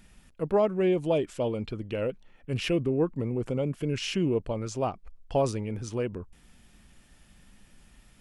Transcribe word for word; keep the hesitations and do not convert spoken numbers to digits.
A broad ray of light fell into the garret, and showed the workman with an unfinished shoe upon his lap, pausing in his labor.